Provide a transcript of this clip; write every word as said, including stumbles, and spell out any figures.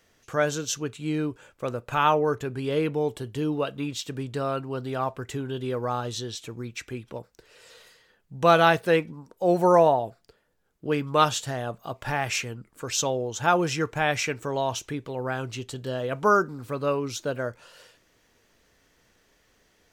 presence with you, for the power to be able to do what needs to be done when the opportunity arises to reach people. But I think overall, we must have a passion for souls. How is your passion for lost people around you today? A burden for those that are